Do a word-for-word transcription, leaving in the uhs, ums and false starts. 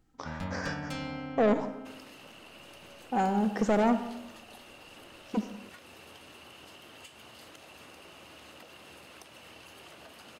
어. 아, 그 사람?